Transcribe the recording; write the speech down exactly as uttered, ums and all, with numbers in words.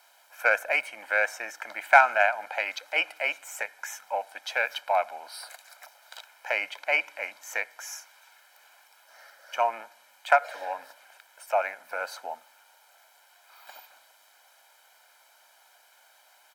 First eighteen verses can be found there on page eight eighty-six of the Church Bibles. Page eight eighty-six, John chapter one, starting at verse one.